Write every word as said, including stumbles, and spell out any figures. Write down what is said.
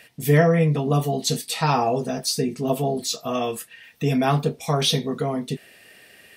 varying the levels of tau, that's the levels of the amount of parsing we're going to